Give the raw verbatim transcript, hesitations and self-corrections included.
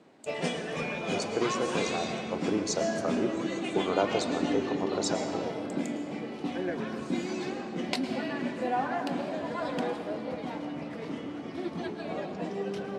Després de casat, el príncep Felip Honorat es manté com a preceptor.